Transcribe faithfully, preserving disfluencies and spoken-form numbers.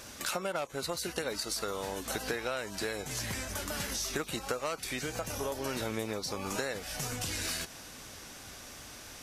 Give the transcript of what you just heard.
카메라 앞에 섰을 때가 있었어요. 그때가 이제 이렇게 있다가 뒤를 딱 돌아보는 장면이었었는데